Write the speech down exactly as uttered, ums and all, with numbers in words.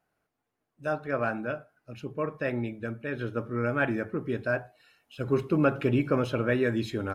D'altra banda, el suport tècnic d'empreses de programari de propietat s'acostuma a adquirir com a servei addicional.